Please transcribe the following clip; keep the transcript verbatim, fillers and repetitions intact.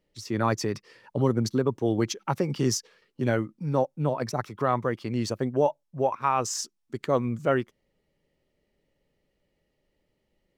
United, and one of them is Liverpool, which I think is, you know, not not exactly groundbreaking news. I think what what has become very